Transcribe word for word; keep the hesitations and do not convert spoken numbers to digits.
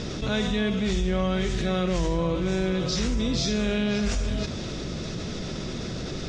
اگه بیای خرابه چی میشه؟